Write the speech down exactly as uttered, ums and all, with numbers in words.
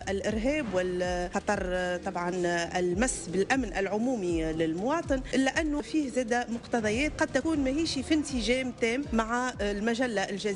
الإرهاب والخطر طبعا المس بالأمن العمومي للمواطن، إلا أنه فيه زاد مقتضيات قد تكون ماهيش في انسجام تام مع المجلة الجزائرية.